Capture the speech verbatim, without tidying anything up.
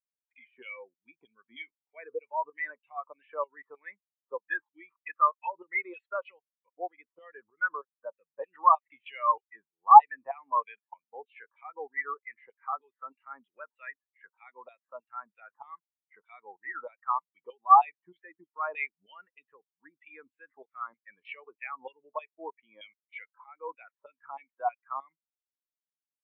Show Week in Review. Quite a bit of Aldermanic talk on the show recently, so this week it's our Aldermania special. Before we get started, remember that the Ben Joravsky Show is live and downloaded on both Chicago Reader and Chicago Sun-Times websites, chicago dot sun times dot com, chicago reader dot com. We go live Tuesday through Friday, one until three p.m. Central Time, and the show is downloadable by four p.m. chicago dot sun times dot com.